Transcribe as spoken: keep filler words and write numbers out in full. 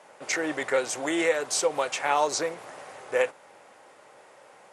Because we had so much housing that